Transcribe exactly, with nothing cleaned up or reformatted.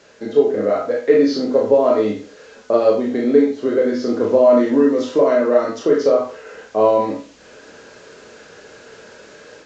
We're talking about the Edinson Cavani. Uh, we've been linked with Edinson Cavani. Rumours flying around Twitter. Um,